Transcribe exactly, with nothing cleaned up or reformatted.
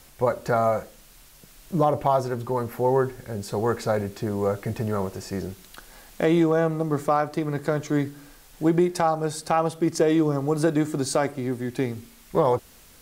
but uh, a lot of positives going forward, and so we're excited to uh, continue on with the season. A U M, number five team in the country. We beat Thomas. Thomas beats A U M. What does that do for the psyche of your team? Well,